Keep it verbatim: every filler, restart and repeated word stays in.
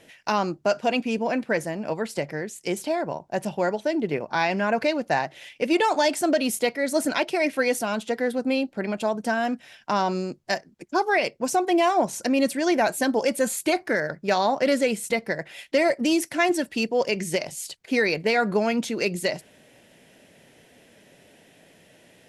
Um, but putting people in prison over stickers is terrible. That's a horrible thing to do. I am not okay with that. If you don't like somebody's stickers, listen, I carry Free Assange stickers with me pretty much all the time. Um, uh, cover it with something else. I mean, it's really that simple. It's a sticker, y'all. It is a sticker. There, these kinds of people exist, period. They are going to exist.